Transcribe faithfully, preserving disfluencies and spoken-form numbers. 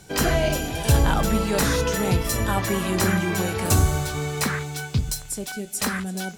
I'll be your strength. I'll be here when you wake up. Take your time and I'll